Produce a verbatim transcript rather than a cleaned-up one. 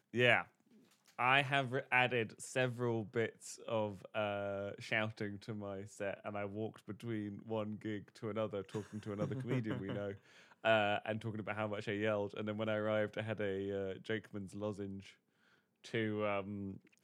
Yeah. I have added several bits of uh, shouting to my set, and I walked between one gig to another, talking to another comedian we know, uh, and talking about how much I yelled. And then when I arrived, I had a uh, Jakeman's lozenge to um,